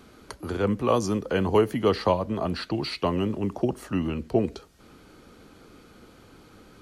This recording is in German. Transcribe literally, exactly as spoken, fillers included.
Rempler sind ein häufiger Schaden an Stoßstangen und Kotflügeln. Punkt.